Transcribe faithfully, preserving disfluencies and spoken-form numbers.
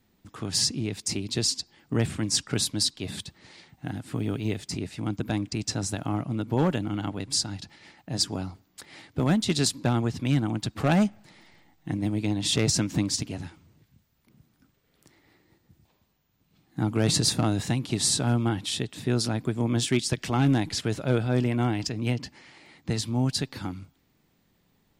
Of course, E F T, just reference Christmas gift uh, for your E F T. If you want the bank details, they are on the board and on our website as well. But won't you just bow with me, and I want to pray, and then we're going to share some things together. Our gracious Father, thank you so much. It feels like we've almost reached the climax with O Holy Night, and yet there's more to come.